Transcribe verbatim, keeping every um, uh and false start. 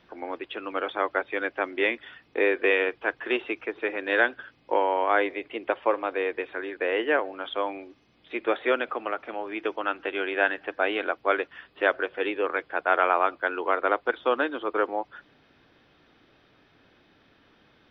como hemos dicho en numerosas ocasiones también, eh, de estas crisis que se generan, o hay distintas formas de, de salir de ellas. Una son situaciones como las que hemos vivido con anterioridad en este país, en las cuales se ha preferido rescatar a la banca en lugar de a las personas, y nosotros hemos